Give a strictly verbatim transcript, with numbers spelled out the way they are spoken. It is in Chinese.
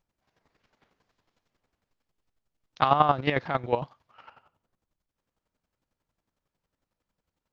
啊，你也看过